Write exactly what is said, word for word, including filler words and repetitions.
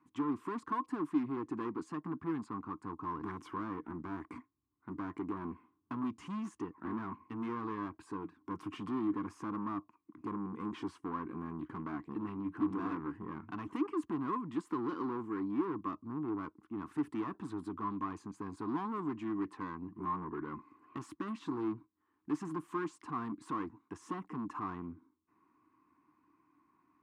Joey, first cocktail for you here today, but second appearance on Cocktail College. That's right, I'm back. I'm back again. And we teased it. I know. In the earlier episode. That's what you do. You got to set them up, get them anxious for it, and then you come back. And, and then you come back. Yeah. And I think it's been over just a little over a year, but maybe about, you know, fifty episodes have gone by since then. So long overdue return. Long overdue. Especially, this is the first time, sorry, the second time